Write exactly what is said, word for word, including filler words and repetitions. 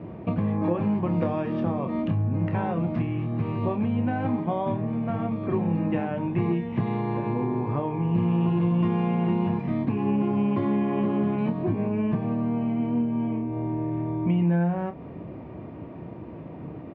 คนบนดอยชอบกินข้าวจีว่ามีน้ำหอมน้ำปรุงอย่างดีแต่หมู่เฮามีมีน้ำ